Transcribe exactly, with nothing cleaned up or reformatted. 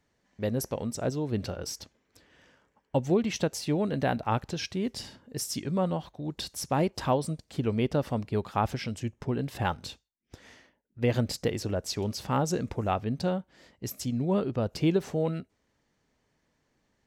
wenn es bei uns also Winter ist. Obwohl die Station in der Antarktis steht, ist sie immer noch gut zweitausend Kilometer vom geografischen Südpol entfernt. Während der Isolationsphase im Polarwinter ist sie nur über Telefon